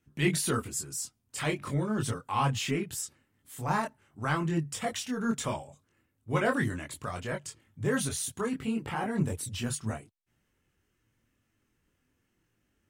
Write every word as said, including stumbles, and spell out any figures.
Big surfaces, tight corners or odd shapes, flat, rounded, textured, or tall. Whatever your next project, there's a spray paint pattern that's just right.